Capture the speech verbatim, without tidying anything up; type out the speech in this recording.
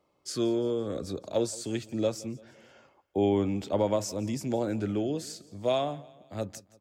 zu, also auszurichten lassen. Und aber was an diesem Wochenende los war, hat